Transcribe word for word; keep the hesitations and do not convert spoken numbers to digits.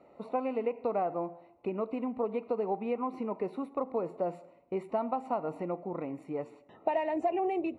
Mostrarle al electorado que no tiene un proyecto de gobierno, sino que sus propuestas están basadas en ocurrencias. Para lanzarle una invitación